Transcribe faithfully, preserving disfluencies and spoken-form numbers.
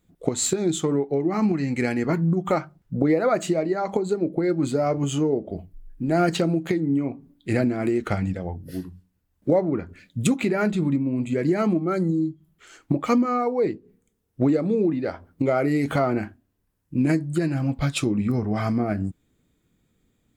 kw'ossa ensolo olwamulengera ne badduka. Bwe yalaba kye yali akoze mu kwebuzaabuza okwo n'akyamuka ennyo era n'aleekaanira waggulu. Wabula jjukira nti buli muntu yali amumanyi. Mukama we bwe yamuwulira ng'aleekaana n'ajja n'amupakya oluyi olw'amaanyi.